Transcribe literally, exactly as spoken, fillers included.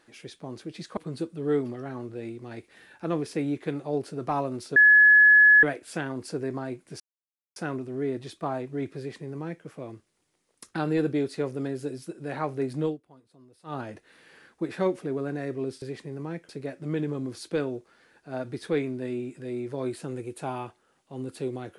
its response, which is opens up the room around the mic, and obviously you can alter the balance of direct sound to the mic, the sound of the rear, just by repositioning the microphone. And the other beauty of them is that, is that they have these null points on the side, which hopefully will enable us positioning the mic to get the minimum of spill uh, between the the voice and the guitar on the two microphones.